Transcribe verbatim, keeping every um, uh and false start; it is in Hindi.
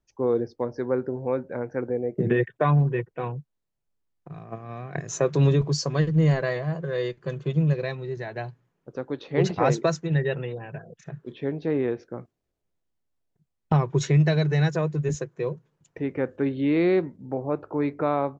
इसको रिस्पॉन्सिबल तुम हो आंसर देने के लिए। देखता हूँ देखता हूँ। आ, ऐसा तो मुझे कुछ समझ नहीं आ रहा है यार, एक कंफ्यूजिंग लग रहा है मुझे ज्यादा। अच्छा, कुछ हिंट कुछ चाहिए? आसपास भी नजर नहीं आ रहा है ऐसा। कुछ हिंट चाहिए इसका? हाँ कुछ हिंट अगर देना चाहो तो दे सकते हो। ठीक है, तो ये बहुत कोई का